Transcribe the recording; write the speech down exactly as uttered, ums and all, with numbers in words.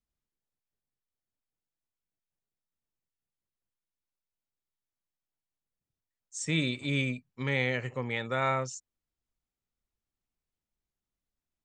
Sí, y me recomiendas.